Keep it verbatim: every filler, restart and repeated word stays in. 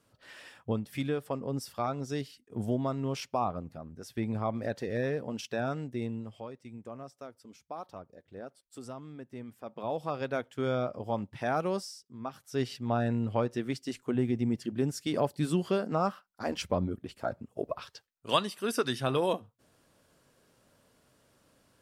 Und viele von uns fragen sich, wo man nur sparen kann. Deswegen haben R T L und Stern den heutigen Donnerstag zum Spartag erklärt. Zusammen mit dem Verbraucherredakteur Ron Perdus macht sich mein heute wichtig Kollege Dimitri Blinski auf die Suche nach Einsparmöglichkeiten. Obacht. Ron, ich grüße dich. Hallo.